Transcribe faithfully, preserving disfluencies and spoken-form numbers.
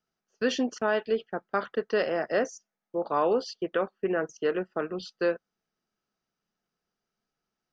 Zwischenzeitlich verpachtete er es, woraus jedoch finanzielle Verluste